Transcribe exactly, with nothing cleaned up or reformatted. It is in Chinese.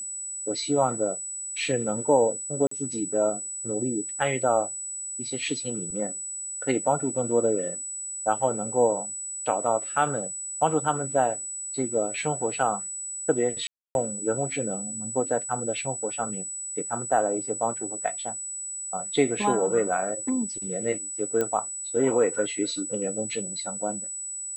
我希望的是能够通过自己的努力参与到一些事情里面，可以帮助更多的人，然后能够找到他们，帮助他们在这个生活上，特别是用人工智能能够在他们的生活上面给他们带来一些帮助和改善啊，这个是我未来几年内的一些规划，所以我也在学习跟人工智能相关的。